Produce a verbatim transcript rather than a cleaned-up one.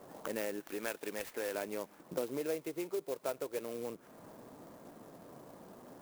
en el primer trimestre del año dos mil veinticinco y por tanto que en un